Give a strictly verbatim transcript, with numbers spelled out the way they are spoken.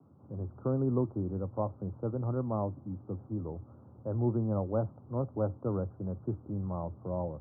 and is currently located approximately seven hundred miles east of Hilo and moving in a west-northwest direction at fifteen miles per hour.